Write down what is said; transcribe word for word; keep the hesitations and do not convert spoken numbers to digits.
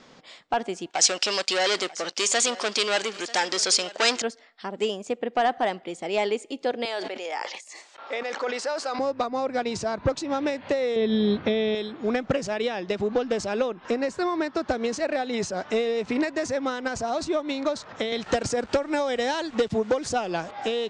Participación que motiva a los deportistas en continuar disfrutando estos encuentros. Jardín se prepara para empresariales y torneos veredales. En el Coliseo estamos, vamos a organizar próximamente el, el, un empresarial de fútbol de salón. En este momento también se realiza eh, fines de semana, sábados y domingos, el tercer torneo veredal de fútbol sala. Eh,